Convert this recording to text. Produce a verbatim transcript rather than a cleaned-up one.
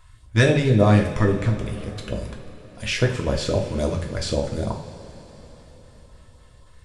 Vanity and I have parted company, he explained. I shrink from myself when I look at myself now.